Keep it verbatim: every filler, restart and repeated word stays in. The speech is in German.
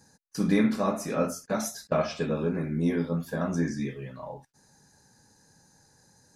Zudem trat sie als Gastdarstellerin in mehreren Fernsehserien auf.